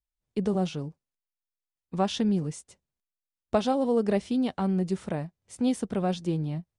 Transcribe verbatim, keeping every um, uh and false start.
И доложил: «Ваша милость». Пожаловала графиня Анна Дюфре, с ней сопровождение,